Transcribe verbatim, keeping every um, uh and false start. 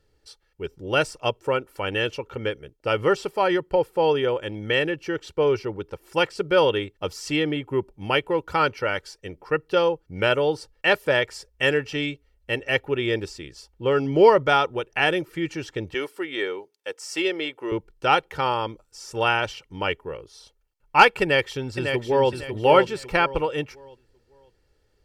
with less upfront financial commitment. Diversify your portfolio and manage your exposure with the flexibility of C M E Group micro contracts in crypto, metals, F X, energy, and equity indices. Learn more about what adding futures can do for you at cmegroup.com slash micros. iConnections is the world's largest capital interest.